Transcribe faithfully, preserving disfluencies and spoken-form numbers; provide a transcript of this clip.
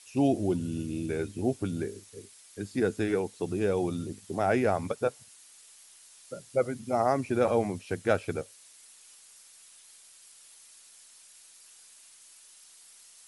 السوق والظروف ال- السياسيه والاقتصاديه والاجتماعيه عامه ما بتدعمش ده او ما بتشجعش ده.